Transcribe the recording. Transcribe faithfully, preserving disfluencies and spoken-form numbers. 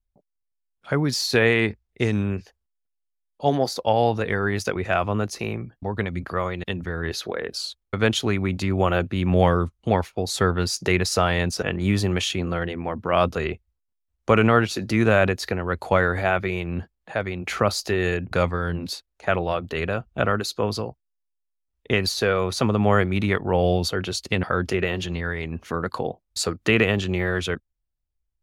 I would say in almost all the areas that we have on the team, we're going to be growing in various ways. Eventually, we do want to be more, more full service data science and using machine learning more broadly. But in order to do that, it's going to require having, having trusted, governed catalog data at our disposal. And so some of the more immediate roles are just in our data engineering vertical. So data engineers are